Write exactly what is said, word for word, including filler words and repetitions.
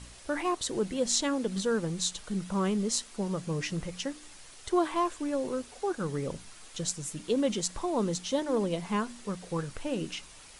Perhaps it would be a sound observance to confine this form of motion picture to a half-reel or quarter reel, just as the Images poem is generally a half or quarter page.